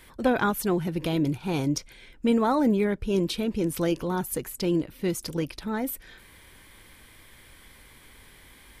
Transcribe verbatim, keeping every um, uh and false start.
although Arsenal have a game in hand. Meanwhile, in European Champions League last sixteen first leg ties,